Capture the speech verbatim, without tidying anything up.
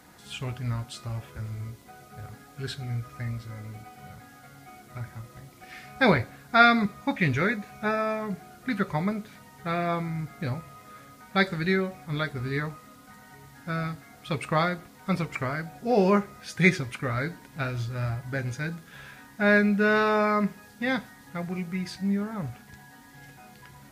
sorting out stuff and you know, listening to things and you know, that kind of thing. Anyway, um, hope you enjoyed. Uh, leave a comment. Um, you know, like the video, unlike the video. Uh, subscribe, unsubscribe, or stay subscribed, as uh, Ben said. And uh, yeah, I will be seeing you around.